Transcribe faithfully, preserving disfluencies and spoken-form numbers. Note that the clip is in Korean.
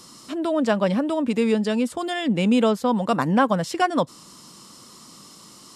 한동훈 장관이, 한동훈 비대위원장이 손을 내밀어서 뭔가 만나거나 시간은 없